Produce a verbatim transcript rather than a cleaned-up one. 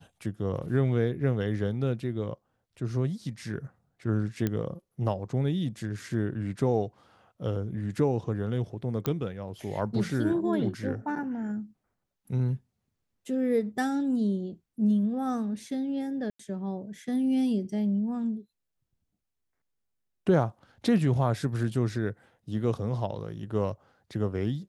这个认为认为人的这个就是说意志，就是这个脑中的意志是宇宙呃宇宙和人类活动的根本要素，而不是物质。你听过一句话吗？嗯，就是当你凝望深渊的时候，深渊也在凝望你。对啊，这句话是不是就是一个很好的一个这个唯